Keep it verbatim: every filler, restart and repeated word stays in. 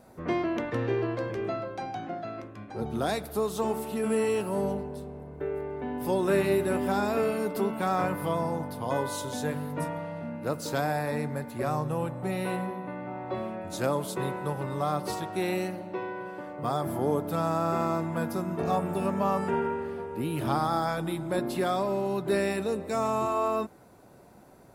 Het lijkt alsof je wereld volledig uit elkaar valt als ze zegt dat zij met jou nooit meer, zelfs niet nog een laatste keer, maar voortaan met een andere man die haar niet met jou delen kan.